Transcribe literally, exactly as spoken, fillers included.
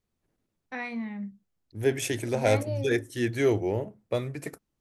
Aynen. Ve bir şekilde hayatımıza Yani etki ediyor bu. Ben bir tık